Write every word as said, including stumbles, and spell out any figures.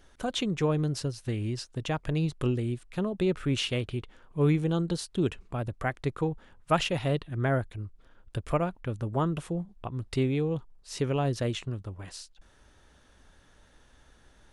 Such enjoyments as these, the Japanese believe, cannot be appreciated or even understood by the practical, rush-ahead American, the product of the wonderful but material civilization of the West.